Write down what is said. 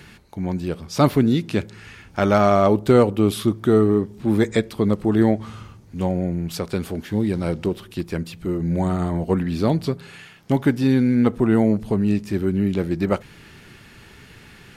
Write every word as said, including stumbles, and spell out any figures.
comment dire, symphonique, à la hauteur de ce que pouvait être Napoléon dans certaines fonctions. Il y en a d'autres qui étaient un petit peu moins reluisantes. Donc, Napoléon Ier était venu, il avait débarqué